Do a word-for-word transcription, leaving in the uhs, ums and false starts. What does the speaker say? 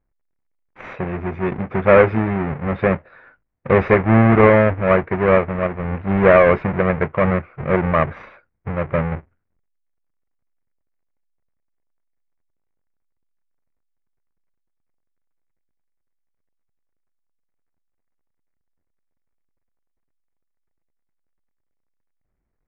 Sí, sí, sí. Y tú sabes si, no sé, es seguro o hay que llevar como algún guía o simplemente con el, el Maps notando.